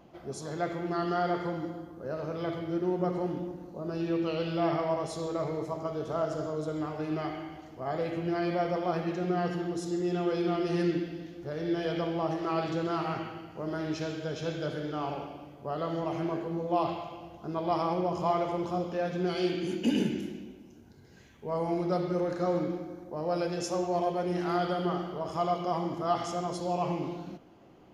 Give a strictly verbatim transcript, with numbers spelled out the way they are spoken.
يصلح لكم أعمالكم ويغفر لكم ذنوبكم ومن يطع الله ورسوله فقد فاز فوزا عظيما. وعليكم يا عباد الله بجماعة المسلمين وإمامهم، فإن يد الله مع الجماعة ومن شد شد في النار. واعلموا رحمكم الله أن الله هو خالق الخلق أجمعين وهو مدبر الكون، وهو الذي صور بني آدم وخلقهم فأحسن صورهم